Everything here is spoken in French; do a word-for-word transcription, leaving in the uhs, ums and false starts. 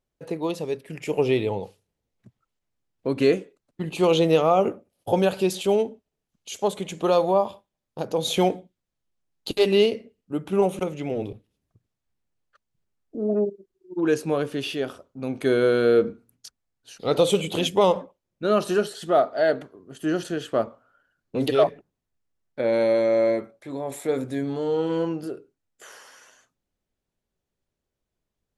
catégorie, ça va être culture G, Léandre. Ok. Culture générale. Première question, je pense que tu peux l'avoir. Attention, quel est le plus long fleuve du monde? Ouh, laisse-moi réfléchir. Donc, euh, je- Attention, tu triches pas, hein. non, non, je te jure, je ne sais pas. Eh, je te jure, je ne sais pas. Donc, Ok. alors, euh, plus grand fleuve du monde.